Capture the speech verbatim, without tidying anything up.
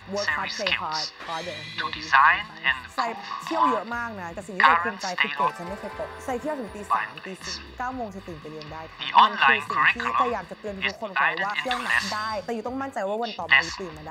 more cosplay part part เดิมใส่เที่ยวเยอะมากนะแต่สิ่งที่เราภูมิใจคือเกรดฉันไม่เคยตกใส่เที่ยวถึงตีสามตีสี่เก้าโมงจะตื่นไปเรียนได้มันคือสิ่งที่พยายามจะเตือนทุกคนไว้ว่าเที่ยวหนักได้แต่อยู่ต้องมั่นใจว่าวันต่อมาตื่นมาได้